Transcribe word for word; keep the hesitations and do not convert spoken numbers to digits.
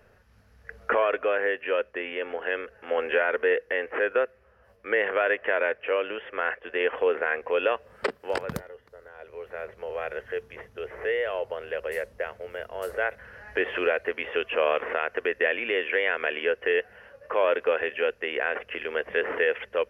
کارگاه جاده‌ای مهم منجر به انسداد محور کرج‌آلوس محدوده خوزنکلا واقع در استان البرز از مورخ بیست و سه آبان لغایت دهم آذر به صورت بیست و چهار ساعت به دلیل اجرای عملیات کارگاه جاده‌ای از کیلومتر صفر تا